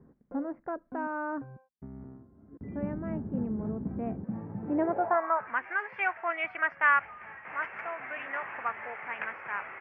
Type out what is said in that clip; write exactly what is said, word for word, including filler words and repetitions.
楽しかった。富山駅に戻って源さんのマスの寿司を購入しました。マスとブリの小箱を買いました。